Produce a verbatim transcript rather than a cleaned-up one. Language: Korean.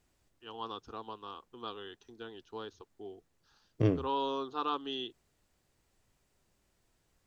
영화나 드라마나 음악을 굉장히 좋아했었고 음. 그런 사람이